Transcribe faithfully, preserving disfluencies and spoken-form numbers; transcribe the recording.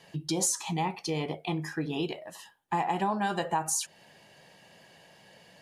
disconnected and creative. I, I don't know that that's